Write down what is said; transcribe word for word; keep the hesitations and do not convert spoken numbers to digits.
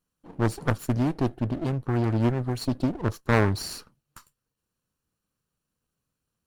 was affiliated to the Imperial University of Paris.